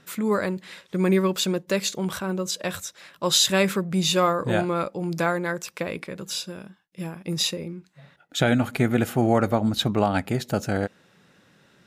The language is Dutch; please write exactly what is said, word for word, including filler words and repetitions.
vloer. En de manier waarop ze met tekst omgaan, dat is echt als schrijver bizar ja. om, uh, om daar naar te kijken. Dat is uh, ja, insane. Zou je nog een keer willen verwoorden waarom het zo belangrijk is dat er